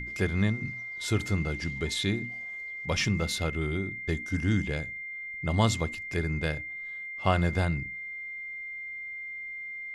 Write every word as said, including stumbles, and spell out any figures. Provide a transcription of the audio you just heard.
Hazretlerinin sırtında cübbesi, başında sarığı ve gülüyle namaz vakitlerinde haneden